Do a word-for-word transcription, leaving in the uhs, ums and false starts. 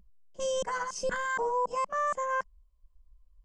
東青山さ